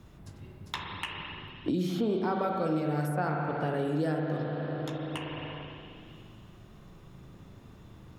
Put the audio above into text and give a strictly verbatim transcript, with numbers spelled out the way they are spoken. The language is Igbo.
Isii agbakọnyere asaa pụtara iri atọ.